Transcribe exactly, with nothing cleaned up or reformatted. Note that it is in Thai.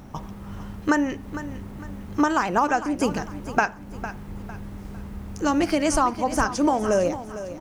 มันมันมันหลายรอบแล้วจริงๆอะแบบเราไม่เคยได้ซ้อมครบสามชั่วโมงเลยอะ